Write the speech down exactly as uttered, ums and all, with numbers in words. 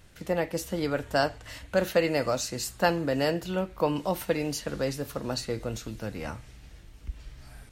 que tenen aquesta llibertat per fer-hi negocis, tant venent-lo com oferint serveis de formació i consultoria.